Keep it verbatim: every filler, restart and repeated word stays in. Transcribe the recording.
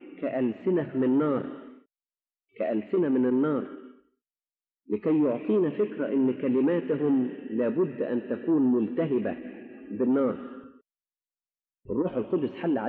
كألسنة من نار، كألسنة من النار، لكي يعطينا فكرة أن كلماتهم لابد أن تكون ملتهبة بالنار. الروح القدس حل